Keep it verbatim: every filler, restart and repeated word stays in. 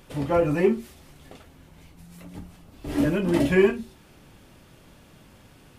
we'll go to them, and in return